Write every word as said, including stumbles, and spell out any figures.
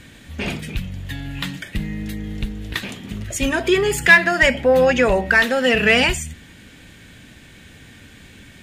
Si no tienes caldo de pollo o caldo de res,